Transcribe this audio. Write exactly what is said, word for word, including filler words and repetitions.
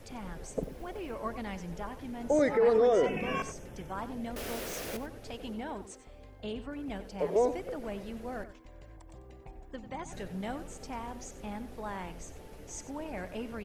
Tabs. Whether you're organizing documents, Uy, books, dividing notebooks, or taking notes, Avery Note Tabs uh-huh. fit the way you work. The best of notes, tabs, and flags. Square Avery